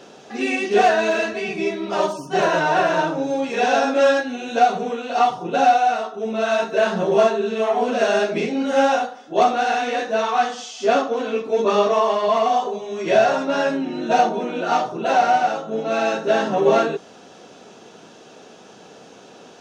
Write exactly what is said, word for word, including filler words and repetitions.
لجانهم أصداه يا من له الأخلاق ما تهوى العلا منها وما يتعشق الكبراء يا من له الأخلاق ما تهوى